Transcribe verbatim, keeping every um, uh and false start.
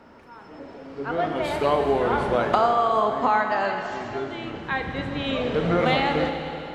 The movie Star Wars, like oh, part of I Disneyland.